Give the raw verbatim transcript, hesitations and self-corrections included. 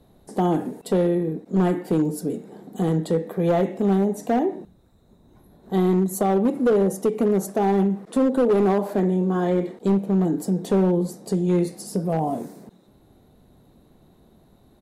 stone to make things with and to create the landscape. And so with the stick and the stone, Tunka went off and he made implements and tools to use to survive.